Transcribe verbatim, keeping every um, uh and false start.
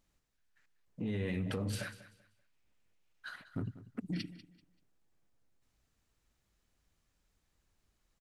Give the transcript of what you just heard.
Y entonces,